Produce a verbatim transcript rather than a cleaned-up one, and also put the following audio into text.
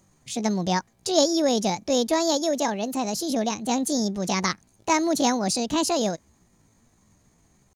市的目标。这也意味着对专业幼教人才的需求量将进一步加大。但目前我市开设有